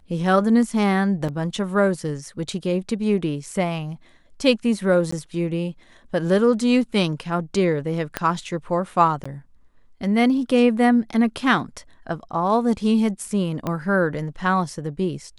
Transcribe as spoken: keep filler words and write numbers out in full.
He held in his hand the bunch of roses, which he gave to Beauty, saying, "Take these roses, Beauty, but little do you think how dear they have cost your poor father." And then he gave them an account of all that he had seen or heard in the palace of the Beast.